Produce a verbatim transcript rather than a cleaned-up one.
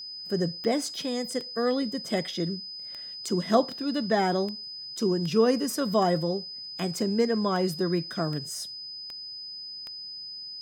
for the best chance at early detection, to help through the battle, to enjoy the survival, and to minimize the recurrence.